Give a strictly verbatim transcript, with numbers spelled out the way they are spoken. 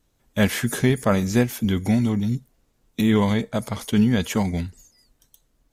Elle fut créée par les elfes de Gondolin et aurait appartenu à Turgon.